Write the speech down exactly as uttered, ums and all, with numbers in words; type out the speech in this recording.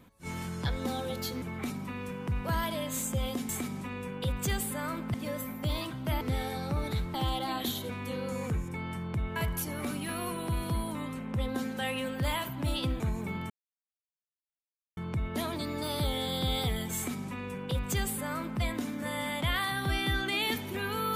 I'm not rich and what is it? It's just something you think that now that I should do. Back to you. Remember you left me in loneliness. It's just something that I will live through.